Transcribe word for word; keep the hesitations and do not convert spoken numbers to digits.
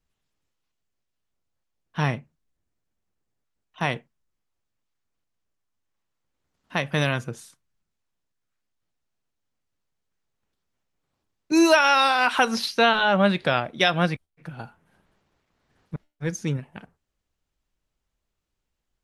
はい。はい。はい。ファイナルアンサーです。うわー、外した。マジか。いや、マジか。むずいな。